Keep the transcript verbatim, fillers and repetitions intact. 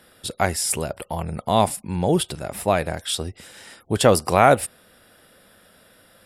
I slept on and off most of that flight, actually, which I was glad for.